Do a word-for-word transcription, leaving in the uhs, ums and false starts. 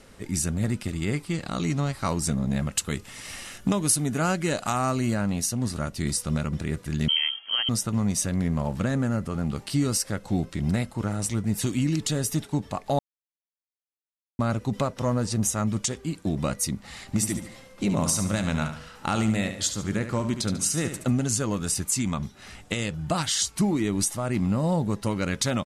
iz Amerike Rijeke, ali i Neuhausen u Njemačkoj. Mnogo su mi drage, ali ja nisam uzvratio istomerom, prijatelji. Jednostavno nisam imao vremena da odem do kioska, kupim neku razglednicu ili čestitku, pa on marku, pa pronađem sanduče i ubacim. Mislim, imao sam vremena, ali me, što bi rekao običan svet, mrzelo da se cimam. E, baš tu je u stvari mnogo toga rečeno.